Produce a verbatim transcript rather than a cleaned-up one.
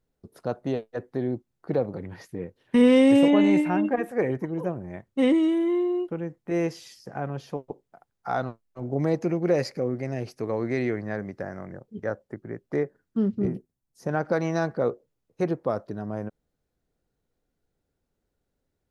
使ってやってるクラブがありまして、でそこにさんかげつぐらい入れてくれたのね。えー、それで、あの、しょあのごメートルぐらいしか泳げない人が泳げるようになるみたいなのをやってくれて、うんうん、で背中になんかヘルパーって名前の